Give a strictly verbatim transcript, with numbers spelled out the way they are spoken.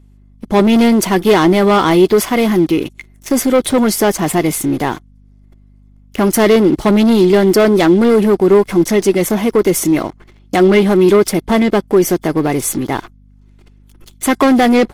범인은 자기 아내와 아이도 살해한 뒤 스스로 총을 쏴 자살했습니다. 경찰은 범인이 일 년 전 약물 의혹으로 경찰직에서 해고됐으며 약물 혐의로 재판을 받고 있었다고 말했습니다. 사건 당일